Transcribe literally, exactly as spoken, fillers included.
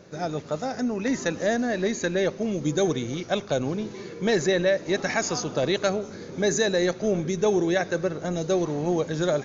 على القضاء أنه ليس الآن ليس لا يقوم بدوره القانوني، ما زال يتحسس طريقه، ما زال يقوم بدوره، يعتبر أن دوره هو إجراء